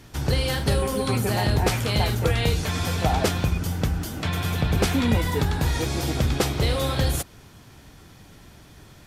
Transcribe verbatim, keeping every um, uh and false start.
Lay out the rules that we can't break. They want us